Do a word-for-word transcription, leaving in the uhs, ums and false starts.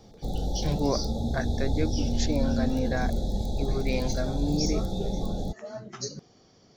ngo atajya gucenganira i burengamire.